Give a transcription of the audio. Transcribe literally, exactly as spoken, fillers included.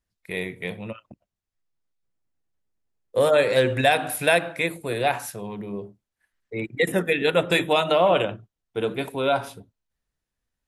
que, que es uno. Oh, el Black Flag, qué juegazo, boludo. Y eso que yo lo estoy jugando ahora, pero qué juegazo.